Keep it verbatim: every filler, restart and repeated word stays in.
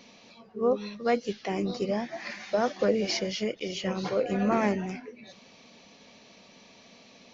bo bagitangira bakoresheje ijambo Imana